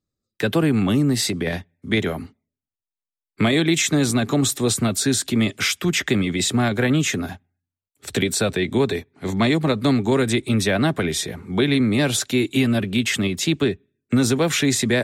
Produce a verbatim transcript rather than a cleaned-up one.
который мы на себя берем. Мое личное знакомство с нацистскими штучками весьма ограничено. В тридцатые годы в моем родном городе Индианаполисе были мерзкие и энергичные типы, называвшие себя